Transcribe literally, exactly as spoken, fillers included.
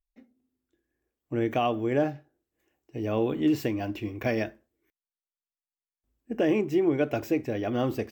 我哋教會咧就有呢啲成人團契啊！啲弟兄姊妹嘅特色就係飲飲食